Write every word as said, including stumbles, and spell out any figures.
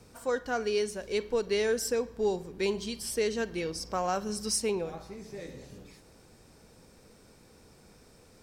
fortaleza e poder ao seu povo. Bendito seja Deus. Palavras do Senhor. Assim seja.